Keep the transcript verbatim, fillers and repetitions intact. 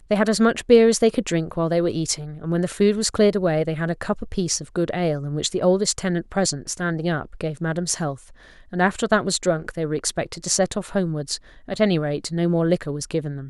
They had as much beer as they could drink while they were eating, and when the food was cleared away they had a cup apiece of good ale, in which the oldest tenant present, standing up, gave Madam's health, and after that was drunk they were expected to set off homewards. At any rate, no more liquor was given them.